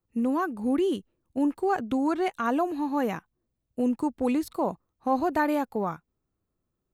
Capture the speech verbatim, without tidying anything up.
ᱱᱚᱶᱟ ᱜᱷᱩᱲᱤ ᱩᱱᱠᱩᱣᱟᱜ ᱫᱩᱣᱟᱹᱨ ᱨᱮ ᱟᱞᱚᱢ ᱦᱚᱦᱚᱭᱟ ᱾ ᱩᱱᱠᱩ ᱯᱩᱞᱤᱥ ᱠᱚ ᱦᱚᱦᱚ ᱫᱟᱲᱮ ᱟᱠᱚᱣᱟ ᱾